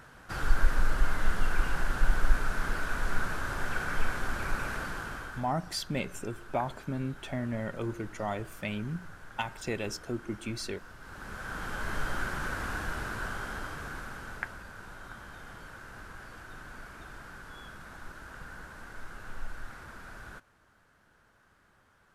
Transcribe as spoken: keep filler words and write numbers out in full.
Mark Smith of Bachman-Turner Overdrive fame acted as co-producer.